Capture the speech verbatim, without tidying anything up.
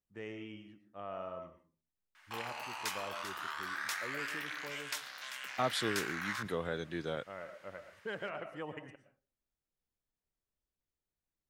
they um, they have to survive basically. Are you okay with spoilers? Absolutely, you can go ahead and do that. All right, all right. I feel like.